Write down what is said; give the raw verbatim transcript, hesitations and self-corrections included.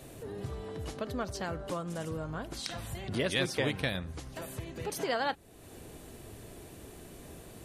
Pots marxar al pont de l'u de maig? Yes, yes we can. we can. Pots tirar de la